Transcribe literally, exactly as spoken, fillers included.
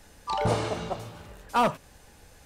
เอ้า